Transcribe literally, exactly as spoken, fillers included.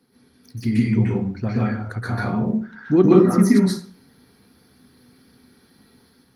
Gegend um kleinen Kakao wurden Anziehungs